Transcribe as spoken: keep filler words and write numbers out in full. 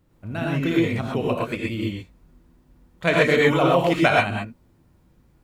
หน้านี้ก็ยังทำตัวปกติดีใครจะไปรู้เราว่าคิดแบบนั้น